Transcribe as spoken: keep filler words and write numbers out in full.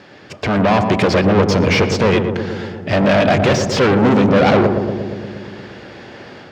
turned off because I know it's in a shit state. And uh, I guess it started moving, but I